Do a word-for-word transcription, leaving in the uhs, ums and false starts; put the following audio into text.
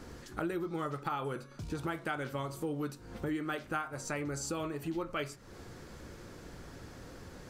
a little bit more overpowered, just make that advance forward. Maybe make that the same as Son if you want base.